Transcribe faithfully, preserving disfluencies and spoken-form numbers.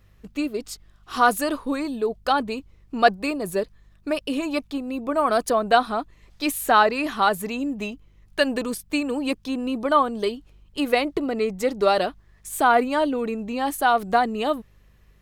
ਗਿਣਤੀ ਵਿੱਚ ਹਾਜ਼ਰ ਹੋਏ ਲੋਕਾਂ ਦੇ ਮੱਦੇਨਜ਼ਰ, ਮੈਂ ਇਹ ਯਕੀਨੀ ਬਣਾਉਣਾ ਚਾਹੁੰਦਾ ਹਾਂ ਕੀ ਸਾਰੇ ਹਾਜ਼ਰੀਨ ਦੀ ਤੰਦਰੁਸਤੀ ਨੂੰ ਯਕੀਨੀ ਬਣਾਉਣ ਲਈ ਇਵੈਂਟ ਮੈਨੇਜਰ ਦੁਆਰਾ ਸਾਰੀਆਂ ਲੋੜੀਂਦੀਆਂ ਸਾਵਧਾਨੀਆਂ